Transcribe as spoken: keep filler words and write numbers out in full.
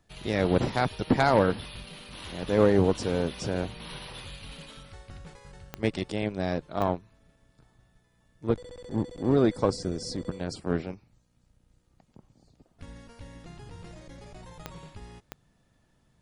Yeah, with half the power, yeah, they were able to to make a game that um looked r really close to the Super N E S version.